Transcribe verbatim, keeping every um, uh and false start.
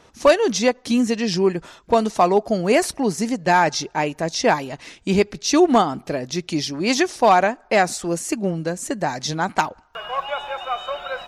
foi no dia quinze de julho, quando falou com exclusividade a Itatiaia e repetiu o mantra de que Juiz de Fora é a sua segunda cidade natal.